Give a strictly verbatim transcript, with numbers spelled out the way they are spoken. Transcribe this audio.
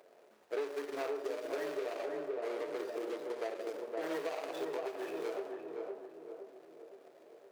Rezygnaruje węgla, węgla europejskiej gospodarki, ponieważ